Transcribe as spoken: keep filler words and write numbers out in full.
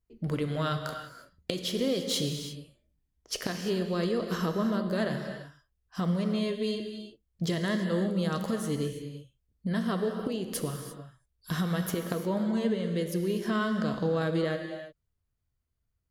buri mwaka. Ekiro eki kikaheebwayo ahabw'amagara hamwe n'ebijananiro omu yakozire n'ahabw'okwitwa aha mateeka g'omwebembezi w'ihanga owaabaire